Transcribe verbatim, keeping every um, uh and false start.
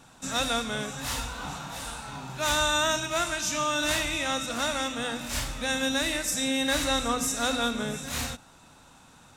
ألمك قلب مشوني أزهرمك قبل يسين زنوس ألمك